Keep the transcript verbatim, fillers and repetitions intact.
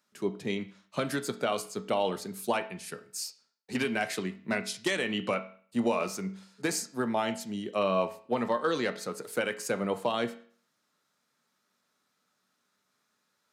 to obtain hundreds of thousands of dollars in flight insurance. He didn't actually manage to get any, but he was. And this reminds me of one of our early episodes at FedEx seven oh five.